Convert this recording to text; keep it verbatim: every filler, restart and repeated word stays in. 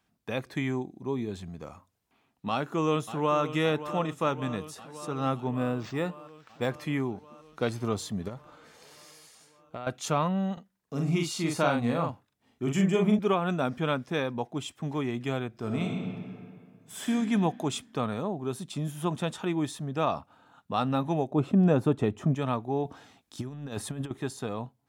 Back to You로 이어집니다. 마이클 런스트락의 이십오 minutes, 셀레나 고메즈의 Back to You까지 들었습니다. 아, 정은희 씨 사연이에요. 요즘 좀 힘들어하는 남편한테 먹고 싶은 거 얘기하랬더니 수육이 먹고 싶다네요. 그래서 진수성찬 차리고 있습니다. 만난 거 먹고 힘내서 재충전하고 기운 냈으면 좋겠어요.